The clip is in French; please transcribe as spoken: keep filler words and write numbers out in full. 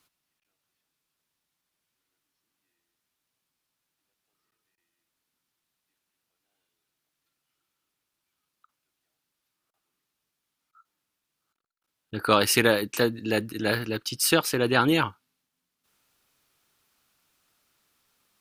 D'accord. Et c'est la, la, la, la, la petite sœur, c'est la dernière?